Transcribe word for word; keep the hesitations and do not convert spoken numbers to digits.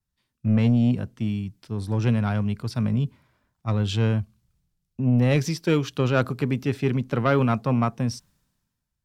mení a tí, to zloženie nájomníkov sa mení, ale že neexistuje už to, že ako keby tie firmy trvajú na tom mať ten